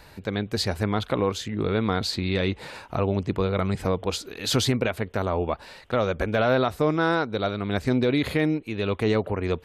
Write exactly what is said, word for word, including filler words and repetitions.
Evidentemente, si hace más calor, si llueve más, si hay algún tipo de granizado, pues eso siempre afecta a la uva. Claro, dependerá de la zona, de la denominación de origen y de lo que haya ocurrido.